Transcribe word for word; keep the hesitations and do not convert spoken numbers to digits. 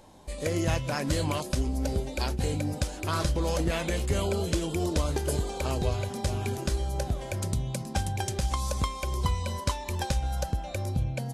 Eya tanye mafunu akenu akplonya deke o Yehowa nto awa.